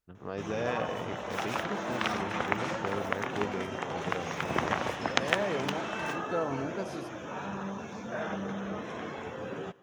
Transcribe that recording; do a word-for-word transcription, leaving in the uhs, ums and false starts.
Mas é é bem profundo mesmo, bem bacana, marcou bem a geração. É, eu não então, nunca assis